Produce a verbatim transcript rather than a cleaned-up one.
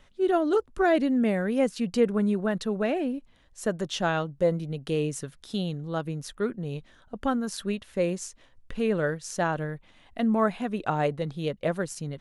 "You don't look bright and merry as you did when you went away," said the child, bending a gaze of keen, loving scrutiny upon the sweet face, paler, sadder, and more heavy-eyed than he had ever seen it